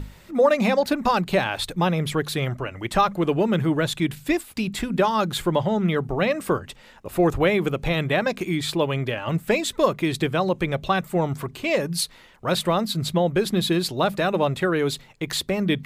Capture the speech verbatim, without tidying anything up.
Morning Hamilton podcast. My name's Rick Zamprin. We talk with a woman who rescued fifty-two dogs from a home near Brantford. The fourth wave of the pandemic is slowing down. Facebook is developing a platform for kids. Restaurants and small businesses left out of Ontario's expanded